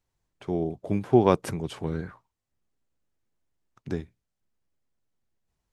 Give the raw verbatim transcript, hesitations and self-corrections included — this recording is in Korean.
저 공포 같은 거 좋아해요. 네.